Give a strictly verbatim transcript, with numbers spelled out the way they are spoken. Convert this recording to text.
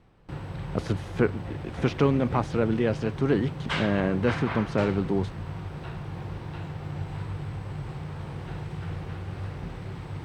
Alltså för, för stunden passar det väl deras retorik. Eh, dessutom så är det väl då